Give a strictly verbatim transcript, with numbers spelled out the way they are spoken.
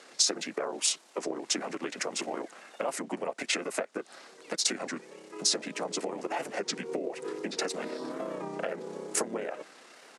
seventy barrels of oil, two hundred litre drums of oil. And I feel good when I picture the fact that that's two hundred seventy drums of oil that haven't had to be bought into Tasmania. And from where?